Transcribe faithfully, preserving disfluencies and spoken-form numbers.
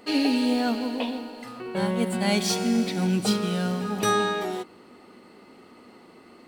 有爱在心中久。